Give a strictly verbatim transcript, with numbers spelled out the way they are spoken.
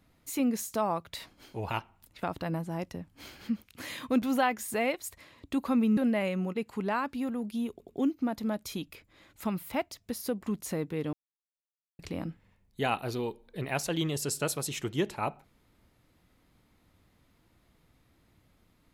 ein bisschen gestalkt. Oha. Ich war auf deiner Seite. Und du sagst selbst, du kombinierst Molekularbiologie und Mathematik, vom Fett bis zur Blutzellbildung. Erklären. Ja, also in erster Linie ist es das, was ich studiert habe.